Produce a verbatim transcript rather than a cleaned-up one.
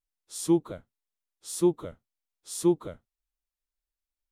Сука, сука, сука.